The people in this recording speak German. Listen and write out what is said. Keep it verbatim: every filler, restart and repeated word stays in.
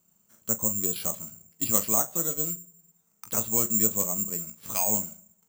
Da konnten wir es schaffen. Ich war Schlagzeugerin, das wollten wir voranbringen. Frauen.